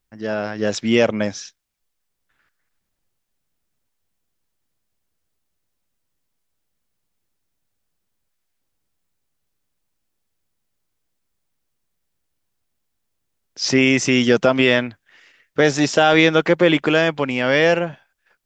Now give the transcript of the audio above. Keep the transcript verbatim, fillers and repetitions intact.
Ya, ya es viernes. Sí, sí, yo también. Pues sí estaba viendo qué película me ponía a ver.